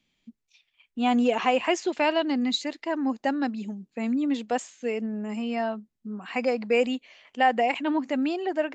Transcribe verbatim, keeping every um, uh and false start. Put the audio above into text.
يعني هيحسّوا فعلًا إن الشركة مهتمة بيهم، فاهمني؟ مش بس إن هي م حاجة إجباري، لأ ده إحنا مهتمين لدرجة